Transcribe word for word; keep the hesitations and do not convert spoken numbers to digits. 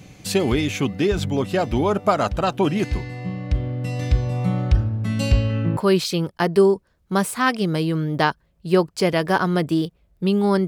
Seu eixo desbloqueador para Tratorito. ꯈꯣꯏꯁꯤꯡ ꯑꯗꯨ ꯃꯁꯥꯒꯤ ꯃꯌꯨꯝꯗ ꯌꯣꯛꯆꯔꯒ ꯑꯃꯗꯤ ꯃꯤꯉꯣꯟ